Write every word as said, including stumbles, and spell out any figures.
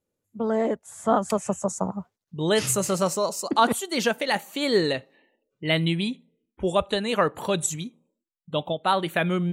Blitz, ça, ça, ça, ça, ça. Blitz, ça, ça, ça, ça, ça. As-tu déjà fait la file la nuit pour obtenir un produit? Donc, on parle des fameux